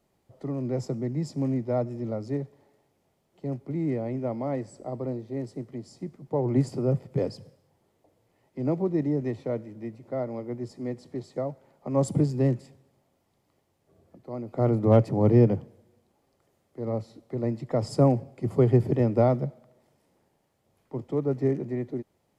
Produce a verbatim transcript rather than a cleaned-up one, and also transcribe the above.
Patrono dessa belíssima unidade de lazer, que amplia ainda mais a abrangência em princípio paulista da FIPESP. E não poderia deixar de dedicar um agradecimento especial ao nosso presidente, Antônio Carlos Duarte Moreira, pela, pela indicação que foi referendada por toda a diretoria.